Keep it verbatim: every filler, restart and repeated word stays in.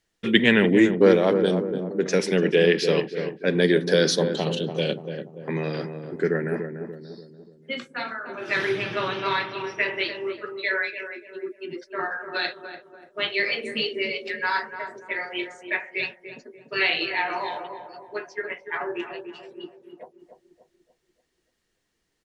beginning week, but I've been, I've been testing every day, so had negative tests, so I'm confident that I'm, uh, I'm good right now. This summer, with everything going on, you said that you were preparing everything to start, but when you're in season and you're not necessarily expecting to play at all, what's your mentality?